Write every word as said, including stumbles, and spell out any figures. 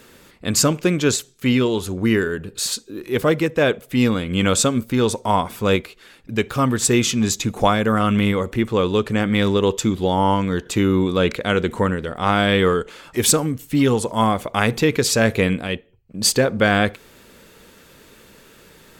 and something just feels weird. If I get that feeling, you know, something feels off, like the conversation is too quiet around me, or people are looking at me a little too long or too like out of the corner of their eye, or if something feels off, I take a second, I step back,